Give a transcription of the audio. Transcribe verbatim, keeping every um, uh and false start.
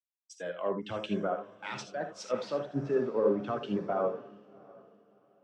That are we talking about aspects of substances, or are we talking about